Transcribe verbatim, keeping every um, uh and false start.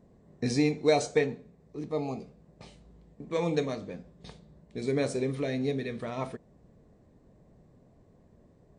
You see, we are spend a little money. A little money them has spent. That's why I say them flying here, me them from Africa.